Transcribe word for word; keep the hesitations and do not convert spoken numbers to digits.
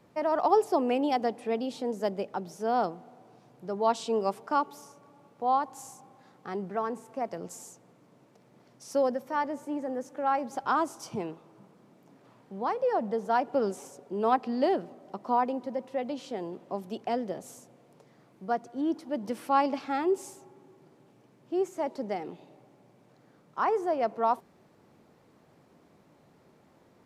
There are also many other traditions that they observe: the washing of cups, pots, and bronze kettles. So the Pharisees and the scribes asked him, "Why do your disciples not live according to the tradition of the elders, but eat with defiled hands?" He said to them, "Isaiah prophesied